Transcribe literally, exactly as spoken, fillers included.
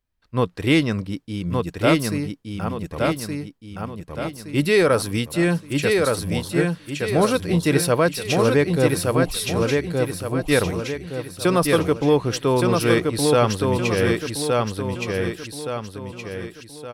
Но тренинги и медитации, и медитации, и медитации. Идея развития, идея развития может интересовать человека, интересовать человека в первый. Все настолько плохо, что он уже и сам замечает, и сам замечает, и сам замечает, и сам